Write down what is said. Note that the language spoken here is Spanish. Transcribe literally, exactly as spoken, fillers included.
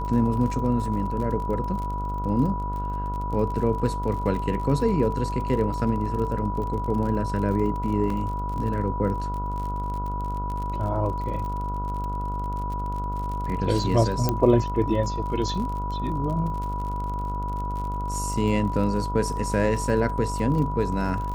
tenemos mucho conocimiento del aeropuerto, uno, otro pues por cualquier cosa, y otro es que queremos también disfrutar un poco como de la sala V I P de, del aeropuerto. Ah, ok. Pero entonces sí, más es como por la experiencia, pero sí, sí, bueno. Sí, entonces pues esa, esa es la cuestión, y pues nada,